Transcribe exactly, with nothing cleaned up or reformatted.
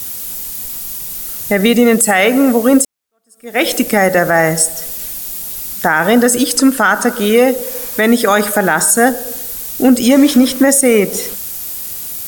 Er wird ihnen zeigen, worin sich Gottes Gerechtigkeit erweist. Darin, dass ich zum Vater gehe, wenn ich euch verlasse und ihr mich nicht mehr seht.